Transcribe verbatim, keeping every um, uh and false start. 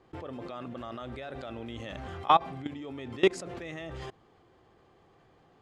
पर मकान बनाना गैर कानूनी है। आप वीडियो में देख सकते हैं